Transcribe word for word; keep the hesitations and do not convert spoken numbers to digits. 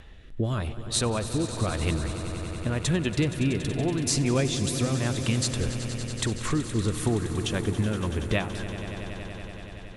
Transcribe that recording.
"Why, so I thought," cried Henry, and I turned a deaf ear to all insinuations thrown out against her, till proof was afforded which I could no longer doubt.